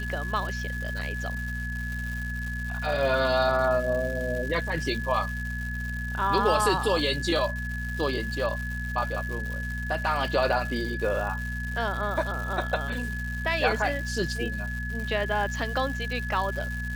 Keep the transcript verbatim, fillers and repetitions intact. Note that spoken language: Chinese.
一个冒险的那一种？呃，要看情况。哦、如果是做研究、做研究、发表论文，那当然就要当第一个啊。嗯嗯嗯嗯嗯。但也是事情啊。你觉得成功几率高的？